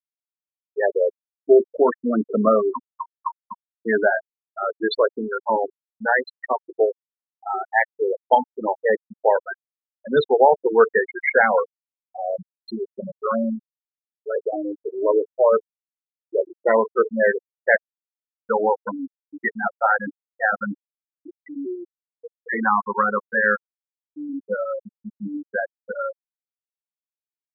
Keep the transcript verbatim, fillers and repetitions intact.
you have a full porcelain commode near that, uh, just like in your home. Nice, comfortable, uh, actually a functional head compartment. And this will also work as your shower. Um, so it's going to drain right down into the lower part. You have the shower curtain there to protect the door from getting outside into the cabin. You can use the spray nozzle right up there. And uh, you can use that uh,